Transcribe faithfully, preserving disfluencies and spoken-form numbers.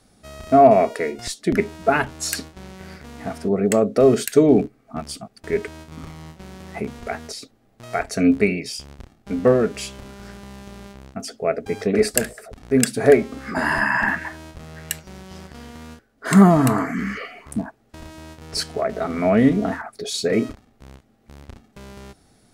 Oh, okay, stupid bats. Have to worry about those too. That's not good. Hate bats. Bats and bees. And birds. That's quite a big list of things to hate. Man. It's quite annoying, I have to say.